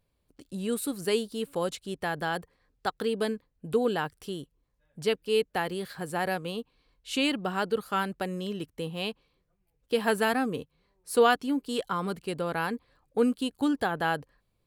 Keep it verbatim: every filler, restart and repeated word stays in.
یوسف زئی کی فوج کی تعداد تقریباً دو لاکھ تھی جبکہ تاریخ ہزارہ میں شیر بہادر خان پنی لکھتے ہیں کہ ہزارہ میں سواتیوں کی آمد کے دوران ان کی کل تعداد